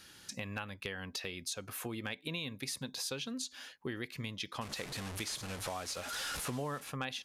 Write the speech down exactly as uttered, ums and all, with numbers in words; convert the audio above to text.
and none are guaranteed. So before you make any investment decisions, we recommend you contact an investment advisor. For more information